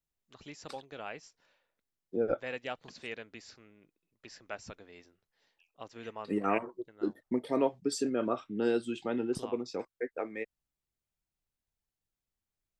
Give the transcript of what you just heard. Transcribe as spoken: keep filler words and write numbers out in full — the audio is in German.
nach Lissabon gereist, Ja, wäre die Atmosphäre ein bisschen, bisschen besser gewesen. Als würde man, ja, genau, man kann auch ein bisschen mehr machen. Ne? Also ich meine, klar. Lissabon ist ja auch direkt am Meer.